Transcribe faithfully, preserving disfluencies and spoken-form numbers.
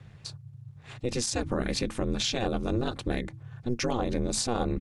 It is separated from the shell of the nutmeg and dried in the sun.